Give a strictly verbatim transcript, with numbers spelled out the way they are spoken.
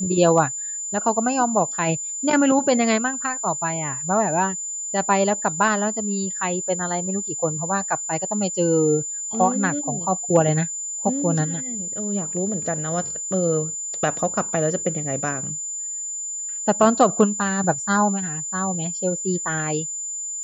เดียวอ่ะแล้วเขาก็ไม่ยอมบอกใครเนี่ยไม่รู้เป็นยังไงมั่งภาคต่อไปอ่ะว่าแบบว่าจะไปแล้วกลับบ้านแล้วจะมีใครเป็นอะไรไม่รู้กี่คนเพราะว่ากลับไปก็ต้องไปเจออืเคราะห์หนักของครอบมครัวเลยนะครอบอืมใช่ครัวนั้นอ่ะเอออยากรู้เหมือนกันนะว่าเออแบบเขากลับไปแล้วจะเป็นยังไงบ้างแต่ตอนจบคุณปาแบบเศร้าไหมคะเศร้าไหมเชลซีตาย